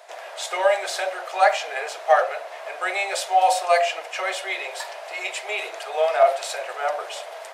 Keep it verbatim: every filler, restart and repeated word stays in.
storing the center collection in his apartment, and bringing a small selection of choice readings to each meeting to loan out to center members.